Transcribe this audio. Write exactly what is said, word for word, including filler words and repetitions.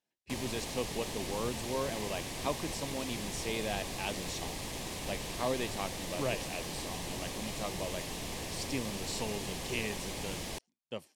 people just took what the words were and were like, how could someone even say that as a song? Like, how are they talking about right. this as a song? And like when you talk about like stealing the souls of kids, the the